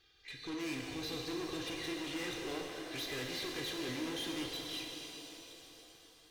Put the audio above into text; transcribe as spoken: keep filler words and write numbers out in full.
Tu connais une croissance démographique régulière en jusqu'à la dislocation de l'Union soviétique.